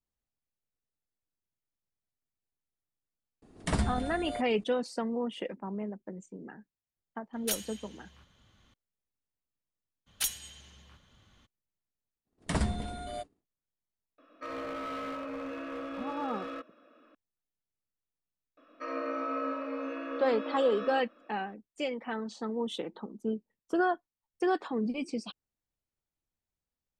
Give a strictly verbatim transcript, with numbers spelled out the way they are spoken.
哦，那你可以做生物学方面的分析吗？他他们有这种吗？哦，对，它有一个呃健康生物学统计，这个这个统计其实